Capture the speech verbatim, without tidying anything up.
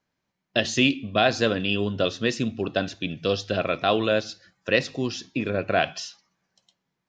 Ací va esdevenir un dels més importants pintors de retaules, frescos i retrats.